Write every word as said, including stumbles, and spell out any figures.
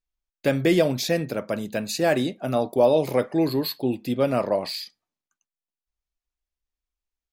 També hi ha un centre penitenciari en el qual els reclusos cultiven arròs.